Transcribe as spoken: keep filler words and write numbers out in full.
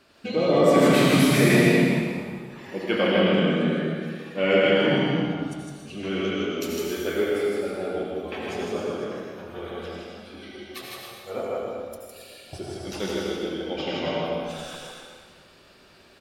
Bah, c'est facile. En tout cas, par bien. Euh, du coup, je me détaille socialement pour commencer ça. Voilà. C'est comme ça que j'ai branché.